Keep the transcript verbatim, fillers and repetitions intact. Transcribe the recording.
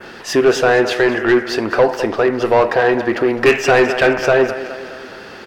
pseudoscience, fringe groups, and cults, and claims of all kinds between good science, junk science,